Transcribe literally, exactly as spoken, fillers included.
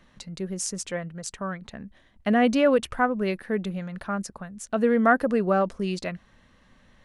to his sister and Miss Torrington, an idea which probably occurred to him in consequence of the remarkably well-pleased and